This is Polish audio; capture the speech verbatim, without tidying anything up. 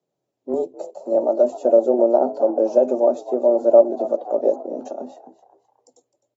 Nikt nie ma dość rozumu na to, by rzecz właściwą zrobić w odpowiednim czasie.